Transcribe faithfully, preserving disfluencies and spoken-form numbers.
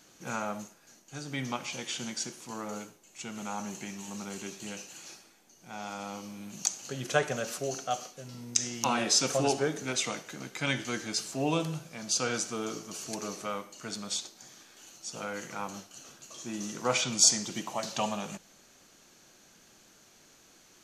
Um, there hasn't been much action except for a German army being eliminated here. Um, but you've taken a fort up in the oh, yes, Königsberg? Fort, that's right. The Königsberg has fallen, and so has the, the fort of uh, Przemyśl. So um, the Russians seem to be quite dominant.